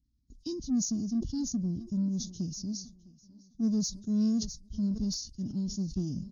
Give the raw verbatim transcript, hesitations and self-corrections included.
Intimacy is impossible in most cases with this brave, pompous, and awful being.